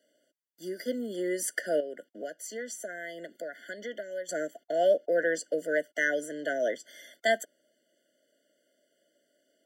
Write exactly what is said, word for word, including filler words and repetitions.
You can use code What's Your Sign for one hundred dollars off all orders over one thousand dollars. That's